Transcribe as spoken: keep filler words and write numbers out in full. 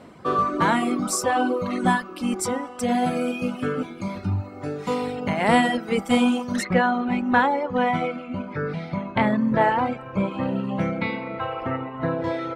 I'm so lucky today. Everything's going my way, and I think